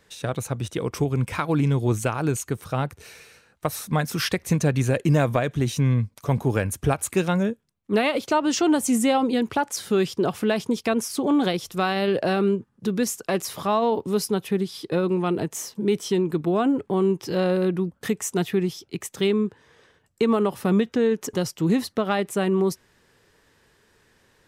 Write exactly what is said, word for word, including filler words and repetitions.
Ja, das habe ich die Autorin Caroline Rosales gefragt. Was meinst du, steckt hinter dieser innerweiblichen Konkurrenz? Platzgerangel? Naja, ich glaube schon, dass sie sehr um ihren Platz fürchten, auch vielleicht nicht ganz zu Unrecht, weil ähm, du bist als Frau, wirst natürlich irgendwann als Mädchen geboren und äh, du kriegst natürlich extrem immer noch vermittelt, dass du hilfsbereit sein musst.